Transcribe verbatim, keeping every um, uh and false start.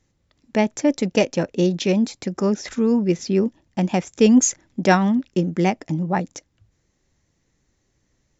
better to get your agent to go through with you and have things down in black and white.